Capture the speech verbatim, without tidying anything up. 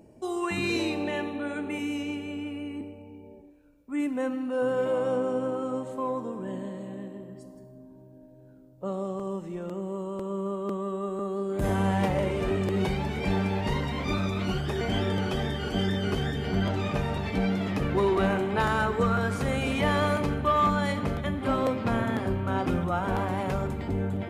Remember me, remember for the rest of your life. Well, when I was a young boy and told my mother wild,